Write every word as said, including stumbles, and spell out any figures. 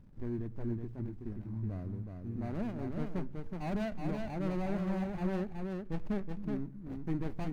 directamente vale, vale, entonces ahora ahora ahora es que es que esta interfaz